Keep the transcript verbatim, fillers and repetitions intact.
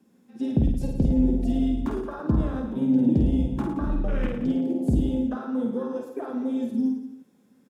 девятнадцать ди, по мне один лик, мой никотин, да мой голос прямо из губ.